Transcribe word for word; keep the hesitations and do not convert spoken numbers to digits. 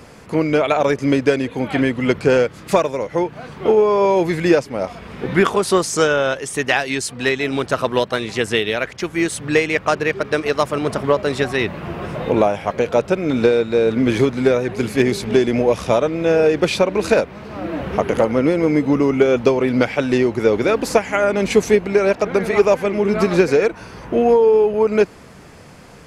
يكون على ارضيه الميدان يكون كما يقول لك فرض روحه وفي فلياس ما بخصوص استدعاء يوسف بلايلي للمنتخب الوطني الجزائري، راك تشوف يوسف بلايلي قادر يقدم اضافه للمنتخب الوطني الجزائري؟ والله حقيقه المجهود اللي راه يبذل فيه يوسف بلايلي مؤخرا يبشر بالخير حقيقه. من وين ما يقولوا الدوري المحلي وكذا وكذا، بصح انا نشوف فيه باللي راه يقدم في اضافه لمولود الجزائر و